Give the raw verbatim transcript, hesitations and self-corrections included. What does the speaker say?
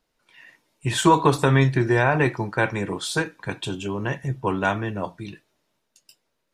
Il suo accostamento ideale è con carni rosse, cacciagione e pollame nobile.